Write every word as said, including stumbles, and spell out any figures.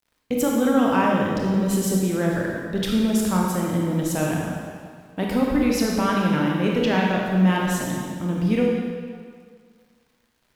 It's a literal island in the Mississippi River, between Wisconsin and Minnesota. My co-producer Bonnie and I made the drive up from Madison on a beautiful